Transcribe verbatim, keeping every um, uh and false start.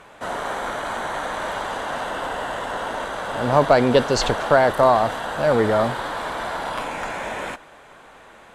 I hope I can get this to crack off. There we go.